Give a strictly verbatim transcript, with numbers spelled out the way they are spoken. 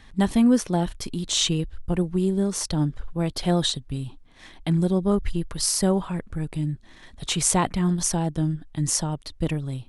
Nothing was left to each sheep but a wee little stump where a tail should be, and Little Bo Peep was so heartbroken that she sat down beside them and sobbed bitterly.